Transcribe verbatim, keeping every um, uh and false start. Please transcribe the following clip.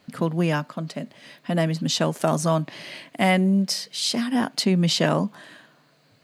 called We Are Content. Her name is Michelle Falzon. And shout out to Michelle.